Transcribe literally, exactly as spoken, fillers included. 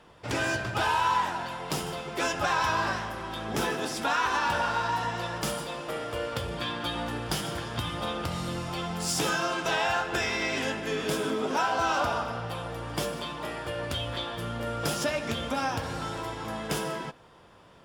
Goodbye, goodbye, with a smile. Soon there'll be a new hello. Say goodbye.